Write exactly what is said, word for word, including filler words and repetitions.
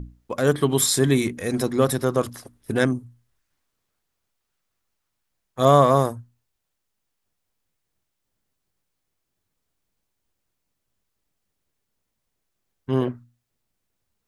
وقالت له بص لي انت دلوقتي تقدر تنام. اه اه. مم.